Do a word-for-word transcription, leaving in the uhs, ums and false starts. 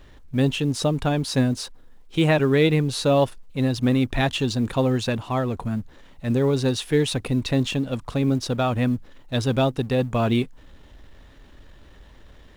mentioned some time since, he had arrayed himself in as many patches and colors as Harlequin, and there was as fierce a contention of claimants about him as about the dead body